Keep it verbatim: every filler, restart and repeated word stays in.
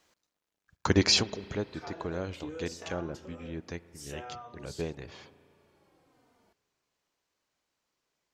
Collection complète de décollage dans Gallica la bibliothèque numérique de la B N F.